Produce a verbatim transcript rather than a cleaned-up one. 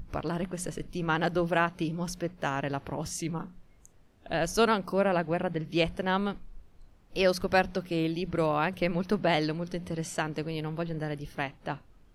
parlare questa settimana, dovrà Timo aspettare la prossima. Eh, sono ancora alla guerra del Vietnam e ho scoperto che il libro anche è molto bello, molto interessante, quindi non voglio andare di fretta.